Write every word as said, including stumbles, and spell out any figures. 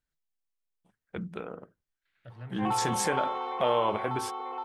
بحب افلام جيمس بوند. السلسلة. اه بحب السلسلة